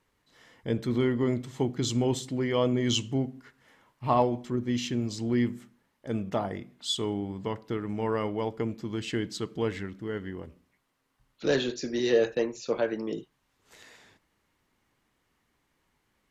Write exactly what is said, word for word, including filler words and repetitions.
And today we're going to focus mostly on his book, How Traditions Live and Die. So, Doctor Moura, welcome to the show. It's a pleasure to have you on. Pleasure to be here. Thanks for having me.